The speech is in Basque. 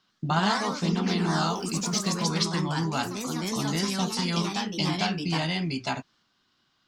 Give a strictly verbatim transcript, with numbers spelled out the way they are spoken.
Badago fenomeno hau ikusteko beste modu bat, kondentsazio entalpiaren bitartez.